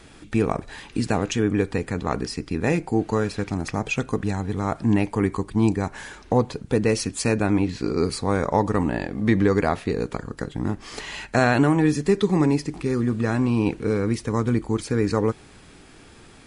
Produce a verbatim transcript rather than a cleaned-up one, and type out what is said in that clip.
Pilav, izdavačka biblioteka dvadeseti vek, u kojoj je Svetlana Slapšak objavila nekoliko knjiga od pedeset sedam iz svoje ogromne bibliografije, da tako kažem. Na Univerzitetu humanistike u Ljubljani vi ste vodili kurseve iz oblasti